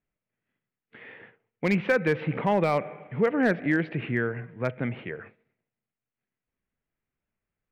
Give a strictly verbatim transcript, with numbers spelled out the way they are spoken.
When he said this, he called out, "Whoever has ears to hear, let them hear."